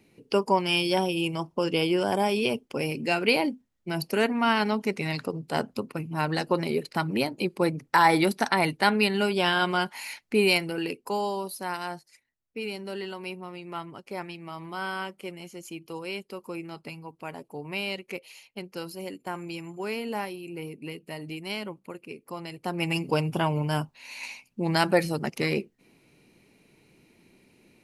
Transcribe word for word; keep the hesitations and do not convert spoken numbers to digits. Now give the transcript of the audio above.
contacto con ella y nos podría ayudar ahí es pues Gabriel, nuestro hermano que tiene el contacto, pues habla con ellos también y pues a ellos, ta- a él también lo llama pidiéndole cosas, pidiéndole lo mismo a mi mamá que a mi mamá, que necesito esto, que hoy no tengo para comer, que entonces él también vuela y le, le da el dinero porque con él también encuentra una, una persona que